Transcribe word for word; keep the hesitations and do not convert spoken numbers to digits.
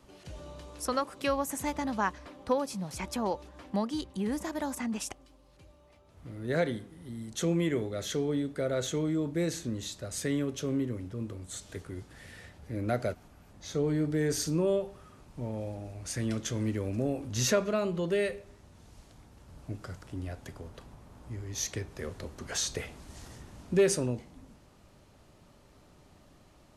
その苦境を支えたのは当時の社長茂木雄三郎さんでした。やはり調味料が醤油から醤油をベースにした専用調味料にどんどん移っていく中、醤油ベースの専用調味料も自社ブランドで本格的にやっていこうという意思決定をトップがして、でその